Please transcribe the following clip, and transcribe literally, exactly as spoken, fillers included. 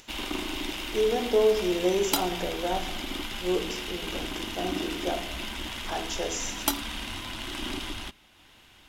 Even though he lays on the rough wood in the defense, he got punches.